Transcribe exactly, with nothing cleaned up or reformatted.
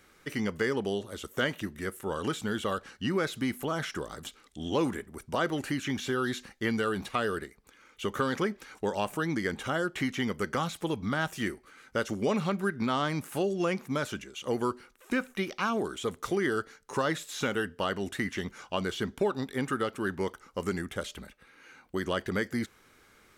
Making available as a thank you gift for our listeners are U S B flash drives loaded with Bible teaching series in their entirety. So currently, we're offering the entire teaching of the Gospel of Matthew. That's one hundred nine full-length messages, over fifty hours of clear, Christ-centered Bible teaching on this important introductory book of the New Testament. We'd like to make these